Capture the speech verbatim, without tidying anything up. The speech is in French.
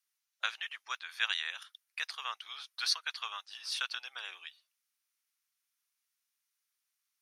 Avenue du Bois de Verrières, quatre-vingt-douze, deux cent quatre-vingt-dix Châtenay-Malabry